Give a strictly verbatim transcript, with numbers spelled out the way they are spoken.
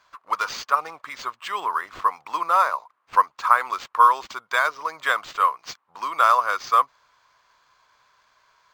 with a stunning piece of jewelry from Blue Nile. From timeless pearls to dazzling gemstones, Blue Nile has some...